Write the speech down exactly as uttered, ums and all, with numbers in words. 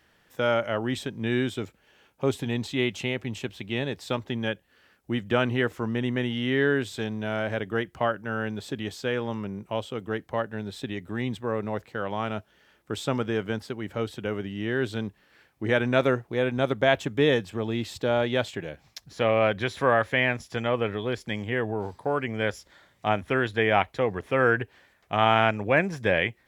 Uh, our recent news of hosting N C double A championships again. It's something that we've done here for many, many years, and uh, had a great partner in the city of Salem and also a great partner in the city of Greensboro, North Carolina, for some of the events that we've hosted over the years. And we had another we had another batch of bids released uh, yesterday. So uh, just for our fans to know that are listening here, we're recording this on Thursday, October third. On Wednesday,